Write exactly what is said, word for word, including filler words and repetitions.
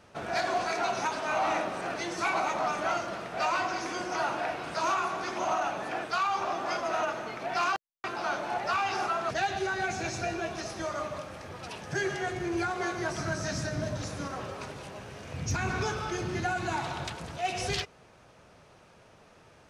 Medyaya seslenmek istiyorum. Türk ve dünya medyasına seslenmek istiyorum. Çarpık bilgilerle eksik